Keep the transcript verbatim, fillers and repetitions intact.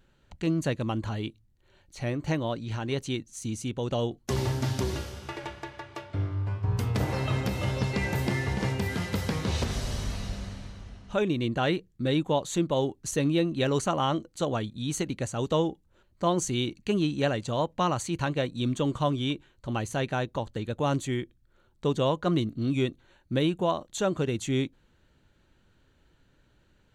經濟嘅問題。請聽我以下呢一節時事報道。去年年底，美國宣布承認耶路撒冷作為以色列嘅首都，當時經已惹嚟咗巴勒斯坦嘅嚴重抗議同埋世界各地嘅關注。到咗今年五月，美國將佢哋駐